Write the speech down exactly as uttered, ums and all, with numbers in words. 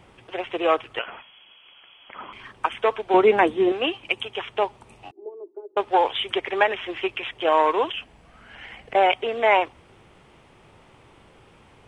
δραστηριότητα. Αυτό που μπορεί να γίνει, εκεί και αυτό μόνο κάτω από συγκεκριμένες συνθήκες και όρους, ε, είναι